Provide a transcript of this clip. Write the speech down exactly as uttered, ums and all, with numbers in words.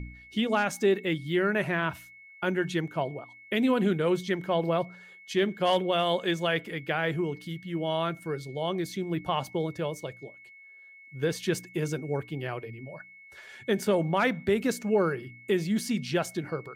He lasted a year and a half under Jim Caldwell. Anyone who knows Jim Caldwell, Jim Caldwell is like a guy who will keep you on for as long as humanly possible until it's like, look, this just isn't working out anymore. And so my biggest worry is you see Justin Herbert.